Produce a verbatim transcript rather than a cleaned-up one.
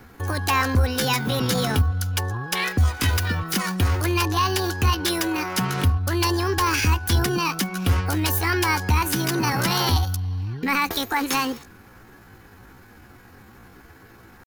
utambulia vilio. Una gari kadi una, una nyumba hati una, umesoma kazi una, we mahaki kwanza.